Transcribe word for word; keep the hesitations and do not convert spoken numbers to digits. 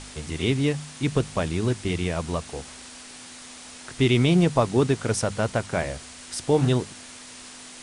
и деревья и подпалило перья облаков. К перемене погоды красота такая, вспомнил